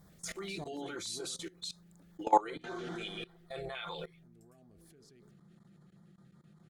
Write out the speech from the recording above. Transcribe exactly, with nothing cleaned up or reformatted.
three older sisters, Lori, Lee, and Natalie.